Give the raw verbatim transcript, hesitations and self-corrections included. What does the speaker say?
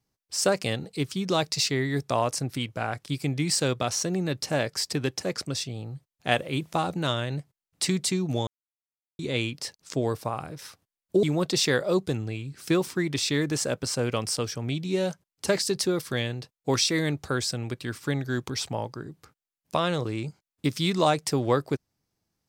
Second, if you'd like to share your thoughts and feedback, you can do so by sending a text to the text machine at eight five nine, two two one, three eight four five. Or if you want to share openly, feel free to share this episode on social media, text it to a friend, or share in person with your friend group or small group. Finally, if you'd like to work with